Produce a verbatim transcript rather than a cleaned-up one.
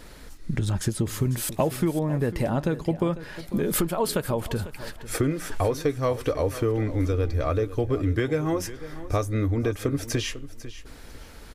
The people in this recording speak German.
Du sagst jetzt so fünf Aufführungen der Theatergruppe, fünf ausverkaufte. Fünf ausverkaufte Aufführungen unserer Theatergruppe im Bürgerhaus, passen hundertfünfzig